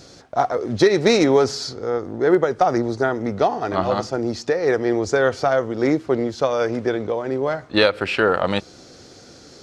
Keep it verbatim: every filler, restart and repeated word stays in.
Uh, J V was, uh, everybody thought he was going to be gone, and uh-huh. all of a sudden he stayed. I mean, was there a sigh of relief when you saw that he didn't go anywhere? Yeah, for sure. I mean,